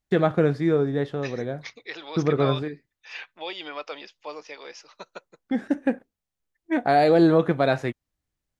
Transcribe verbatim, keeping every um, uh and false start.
Che, más conocido, diría yo, por acá. El bosque, Súper no. conocido. Voy y me mato a mi esposa si hago eso. Ah, igual el bosque para seguir.